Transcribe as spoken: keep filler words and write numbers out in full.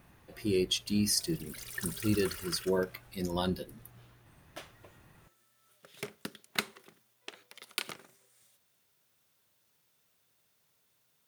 A PhD student completed his work in London.